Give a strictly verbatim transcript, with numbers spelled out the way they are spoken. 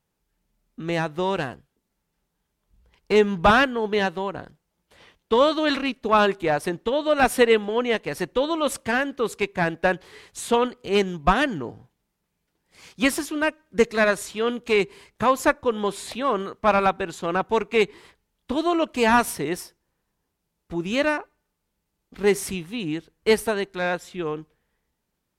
me adoran. En vano me adoran. Todo el ritual que hacen, toda la ceremonia que hacen, todos los cantos que cantan son en vano. Y esa es una declaración que causa conmoción para la persona, porque todo lo que haces pudiera recibir esta declaración